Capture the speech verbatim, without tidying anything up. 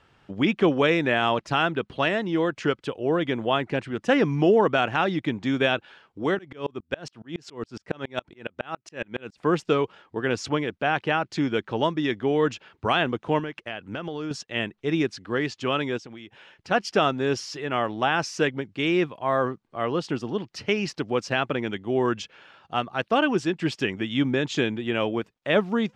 Week away now, time to plan your trip to Oregon wine country. We'll tell you more about how you can do that, where to go, the best resources coming up in about ten minutes. First, though, we're going to swing it back out to the Columbia Gorge. Brian McCormick at Memaloose and Idiot's Grace joining us. And we touched on this in our last segment, gave our, our listeners a little taste of what's happening in the Gorge. Um, I thought it was interesting that you mentioned, you know, with every